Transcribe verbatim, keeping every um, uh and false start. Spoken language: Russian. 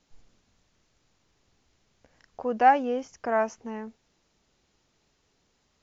куда есть красная